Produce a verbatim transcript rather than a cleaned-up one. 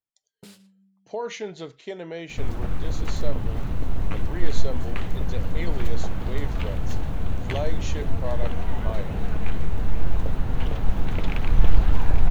Portions of Kinimation were disassembled and reassembled into Alias Wavefront's flagship product, Maya.